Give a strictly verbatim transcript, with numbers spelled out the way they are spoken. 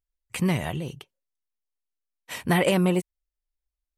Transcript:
knölig. När Emily